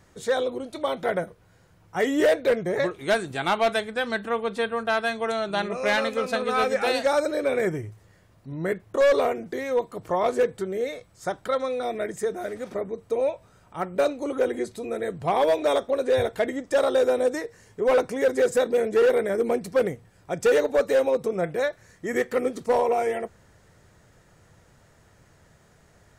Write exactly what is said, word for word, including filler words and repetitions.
విషయాల గురించి మాట్లాడారు. అవి ఏంటంటే జనాభా తగ్గితే మెట్రోకి వచ్చేటువంటి ఆదాయం కూడా దాని ప్రయాణికుల సంఖ్య అది కాదు నేను అనేది. మెట్రో లాంటి ఒక ప్రాజెక్టుని సక్రమంగా నడిచేదానికి ప్రభుత్వం అడ్డంకులు కలిగిస్తుందనే భావం కలగకుండా చేయాలి. కడిగిచ్చారా లేదనేది ఇవాళ క్లియర్ చేశారు, మేము చేయరని. అది మంచి పని. అది చేయకపోతే ఏమవుతుందంటే ఇది ఇక్కడ నుంచి పోవాలా